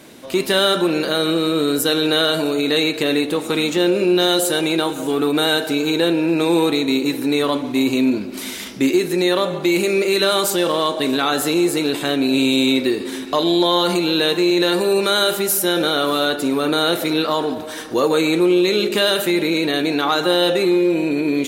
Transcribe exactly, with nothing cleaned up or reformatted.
كتاب أنزلناه إليك لتخرج الناس من الظلمات إلى النور بإذن ربهم بإذن ربهم إلى صراط العزيز الحميد الله الذي له ما في السماوات وما في الأرض وويل للكافرين من عذاب